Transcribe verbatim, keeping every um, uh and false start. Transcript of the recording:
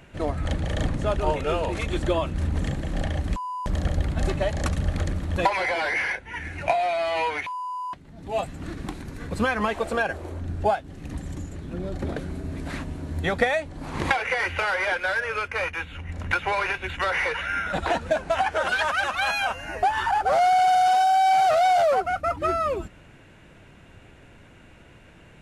Door. So oh he no. Just, he just gone. That's okay. Take oh my gosh. Oh What? What's the matter, Mike? What's the matter? What? You okay? Okay, sorry, yeah, no, everything's okay. Just just what we just experienced.